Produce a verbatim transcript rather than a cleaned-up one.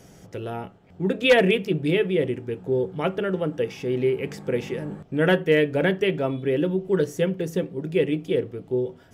ಗೊತ್ತಲ್ಲ. ಹುಡುಗಿಯ ರೀತಿ ಬಿಹೇವಿಯರ್ ಇರಬೇಕು, ಮಾತನಾಡುವಂಥ ಶೈಲಿ, ಎಕ್ಸ್ಪ್ರೆಷನ್, ನಡತೆ, ಘನತೆ, ಗಾಂಭೀರ್ಯ ಎಲ್ಲವೂ ಕೂಡ ಸೇಮ್ ಟು ಸೇಮ್ ಹುಡುಗಿಯ ರೀತಿಯೇ ಇರಬೇಕು.